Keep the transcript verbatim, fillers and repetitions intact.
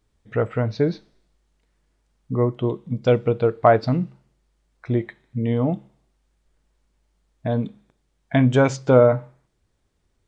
Preferences, go to Interpreter Python, click New, and and just uh,